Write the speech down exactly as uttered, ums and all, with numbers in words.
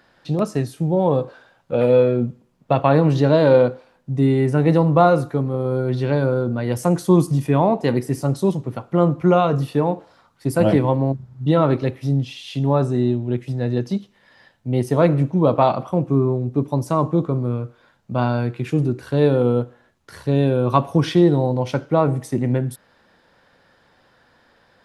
Chinois, c'est souvent, euh, euh, bah, par exemple, je dirais euh, des ingrédients de base comme, euh, je dirais, euh, bah, il y a cinq sauces différentes et avec ces cinq sauces, on peut faire plein de plats différents. C'est ça qui est Ouais. vraiment bien avec la cuisine chinoise et ou la cuisine asiatique. Mais c'est vrai que du coup, bah, par- après, on peut, on peut prendre ça un peu comme euh, bah, quelque chose de très, euh, très euh, rapproché dans, dans chaque plat, vu que c'est les mêmes